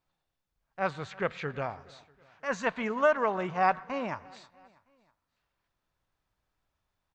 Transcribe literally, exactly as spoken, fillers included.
as the Scripture does, as if he literally had hands.